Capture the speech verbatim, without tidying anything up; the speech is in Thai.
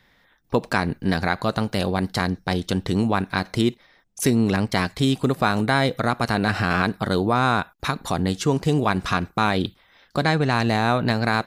พบกันนะครับก็ตั้งแต่วันจันทร์ไปจนถึงวันอาทิตย์ซึ่งหลังจากที่คุณผู้ฟังได้รับประทานอาหารหรือว่าพักผ่อนในช่วงเที่ยงวันผ่านไปก็ได้เวลาแล้วนะครับ